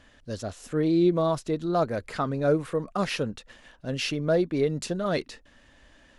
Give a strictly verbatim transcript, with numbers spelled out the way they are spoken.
There's a three-masted lugger coming over from Ushant, and she may be in tonight.